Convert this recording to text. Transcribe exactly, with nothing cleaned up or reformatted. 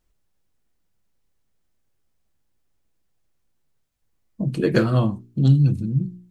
Oh, que legal. Uhum.